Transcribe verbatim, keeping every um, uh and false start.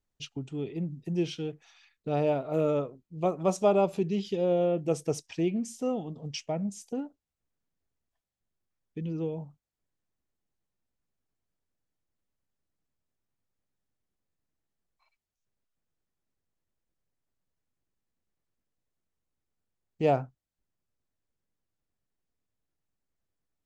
Kultur, indische. Daher, äh, was, was war da für dich äh, das, das Prägendste und, und Spannendste? Wenn du so. Ja,